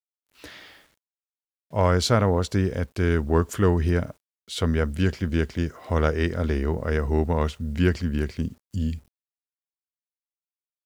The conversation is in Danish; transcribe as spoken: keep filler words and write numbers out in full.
Og så er der jo også det, at øh, workflow her, som jeg virkelig, virkelig holder af at lave, og jeg håber også virkelig, virkelig, I